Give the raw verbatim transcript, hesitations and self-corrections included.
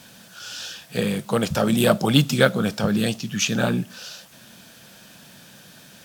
eh, con estabilidad política, con estabilidad institucional.